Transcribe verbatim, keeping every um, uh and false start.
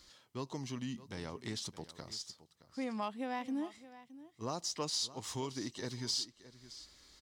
Welkom Julie bij jouw eerste podcast. Goedemorgen, Werner. Laatst las of hoorde ik ergens...